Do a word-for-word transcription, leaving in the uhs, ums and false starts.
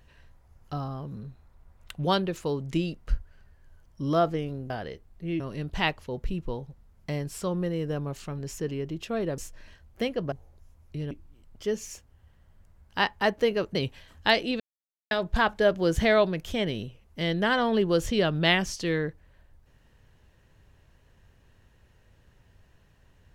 um, wonderful, deep, loving, about it, you know, impactful people. And so many of them are from the city of Detroit. I was, think about, you know, just, I, I think of me. I even you know, popped up was Harold McKinney. And not only was he a master